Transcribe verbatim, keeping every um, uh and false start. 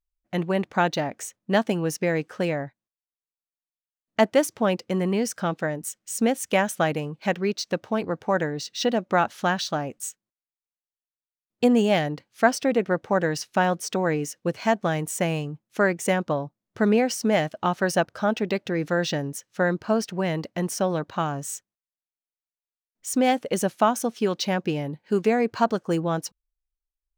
and wind projects, nothing was very clear. At this point in the news conference, Smith's gaslighting had reached the point reporters should have brought flashlights. In the end, frustrated reporters filed stories with headlines saying, for example, Premier Smith offers up contradictory versions for imposed wind and solar pause. Smith is a fossil fuel champion who very publicly wants